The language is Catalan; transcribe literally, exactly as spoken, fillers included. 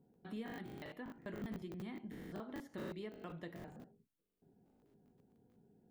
La tia Marieta per un enginyer de les obres que vivia prop de casa.